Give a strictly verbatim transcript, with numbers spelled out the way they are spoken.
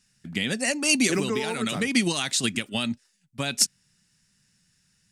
game. And maybe it It'll will be. I don't know. Time. Maybe we'll actually get one. But